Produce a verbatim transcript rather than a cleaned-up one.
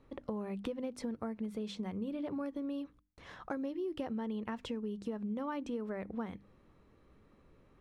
or given it to an organization that needed it more than me. Or maybe you get money and after a week you have no idea where it went.